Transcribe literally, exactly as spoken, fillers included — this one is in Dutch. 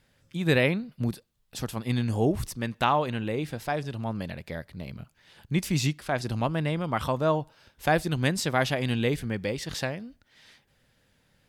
Iedereen moet soort van in hun hoofd, mentaal in hun leven, vijfentwintig man mee naar de kerk nemen. Niet fysiek vijfentwintig man meenemen, maar gewoon wel vijfentwintig mensen waar zij in hun leven mee bezig zijn.